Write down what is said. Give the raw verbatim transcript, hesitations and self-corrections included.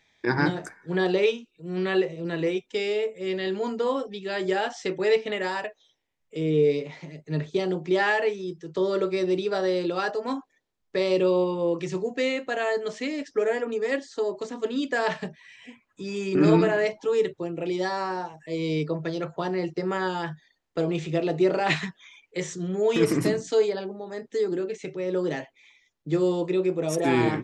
Ajá. No, una ley, una, le- una ley que en el mundo diga ya se puede generar eh, energía nuclear y t- todo lo que deriva de los átomos, pero que se ocupe para, no sé, explorar el universo, cosas bonitas, y no para Ujú. destruir. Pues en realidad, eh, compañero Juan, el tema para unificar la Tierra es muy extenso y en algún momento yo creo que se puede lograr. Yo creo que por ahora Sí.